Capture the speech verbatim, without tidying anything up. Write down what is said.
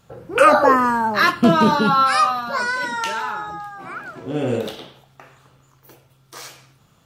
Apple. Apple. Good job. Yeah.